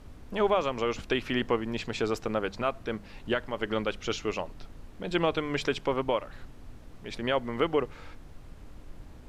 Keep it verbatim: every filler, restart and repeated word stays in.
Nie uważam, że już w tej chwili powinniśmy się zastanawiać nad tym, jak ma wyglądać przyszły rząd. Będziemy o tym myśleć po wyborach. Jeśli miałbym wybór,